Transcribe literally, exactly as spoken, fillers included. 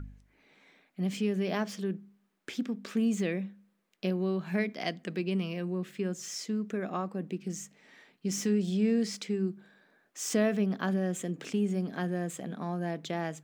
And if you're the absolute people pleaser, it will hurt at the beginning. It will feel super awkward because you're so used to serving others and pleasing others and all that jazz.